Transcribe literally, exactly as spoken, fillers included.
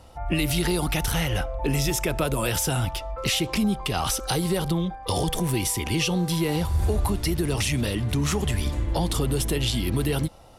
Les virées en quatre L, les escapades en R cinq. Chez Clinic Cars à Yverdon, retrouvez ces légendes d'hier aux côtés de leurs jumelles d'aujourd'hui. Entre nostalgie et modernité.